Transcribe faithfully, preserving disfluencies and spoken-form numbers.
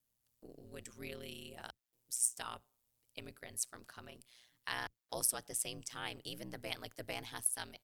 would really uh, stop immigrants from coming. Uh, also, at the same time, even the ban, like the ban has some